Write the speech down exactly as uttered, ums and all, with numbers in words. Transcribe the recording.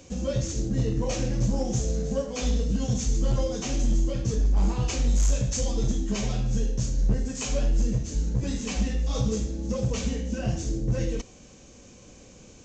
Face being broken and bruised, verbally abused, fed on and disrespected. A high many sex on that you collected. It's expected, things can get ugly. Don't forget that they can